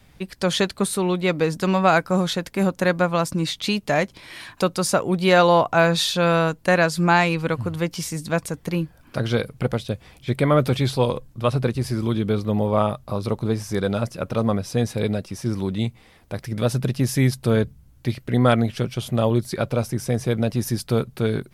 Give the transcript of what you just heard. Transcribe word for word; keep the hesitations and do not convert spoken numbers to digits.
To všetko sú ľudia bez domova, ako ho všetkého treba vlastne sčítať. Toto sa udialo až teraz v máji v roku dvetisícdvadsaťtri. Takže, prepáčte, že keď máme to číslo dvadsaťtri tisíc ľudí bez domova z roku dvetisícjedenásť a teraz máme sedemdesiatjeden tisíc ľudí, tak tých dvadsaťtri tisíc to je tých primárnych, čo, čo sú na ulici a teraz tých sedemdesiatjeden tisíc to, to je